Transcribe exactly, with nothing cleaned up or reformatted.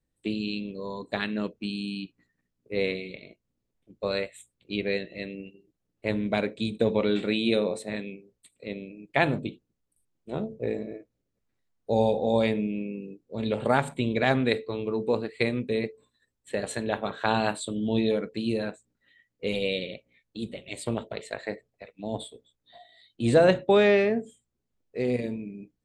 Ping o Canopy, eh, podés ir en, en- en barquito por el río, o sea, en, en Canopy, ¿no? Eh, o, o en, o en los rafting grandes con grupos de gente, se hacen las bajadas, son muy divertidas, eh, y tenés unos paisajes hermosos. Y ya después, em,